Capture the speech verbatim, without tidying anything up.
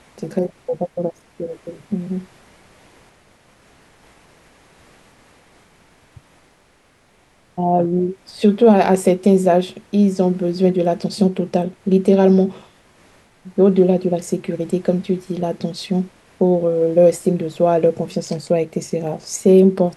就可以得到多的对对对，嗯Ah oui, surtout à, à certains âges, ils ont besoin de l'attention totale, littéralement. Et au-delà de la sécurité, comme tu dis, l'attention pour euh, leur estime de soi, leur confiance en soi, et cetera. C'est important.